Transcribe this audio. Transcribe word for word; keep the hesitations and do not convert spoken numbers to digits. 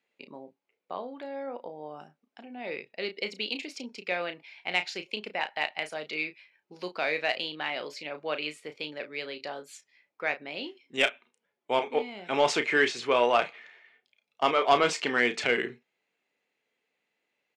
bit more bolder, or I don't know. It'd, it'd be interesting to go and, and actually think about that as I do look over emails. You know, what is the thing that really does grab me? Yep. Well, I'm, yeah. I'm also curious as well. Like, I'm a, I'm a skim reader too,